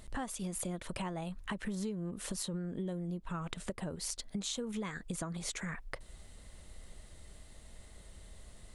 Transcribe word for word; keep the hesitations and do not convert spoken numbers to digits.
Percy has sailed for Calais, I presume for some lonely part of the coast, and Chauvelin is on his track.